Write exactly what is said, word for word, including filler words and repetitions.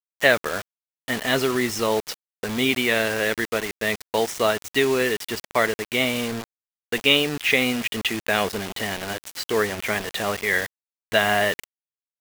ever. And as a result, the media, everybody thinks both sides do it, it's just part of the game. The game changed in two thousand ten, and that's the story I'm trying to tell here, that